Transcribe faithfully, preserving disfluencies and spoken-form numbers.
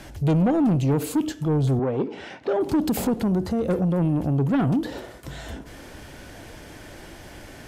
The moment your foot goes away, don't put the foot on the, ta uh, on, on, on the ground.